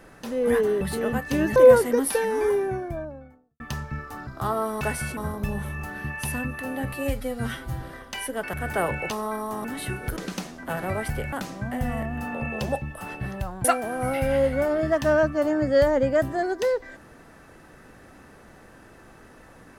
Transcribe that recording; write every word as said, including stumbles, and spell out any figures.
で、ほら、お城が気になっていらっしゃいますよ。ああ、しまあもうさんぷんだけでは姿肩をあのショック表して、あ、えー、おもさ誰だかわかりません。ありがとうございます。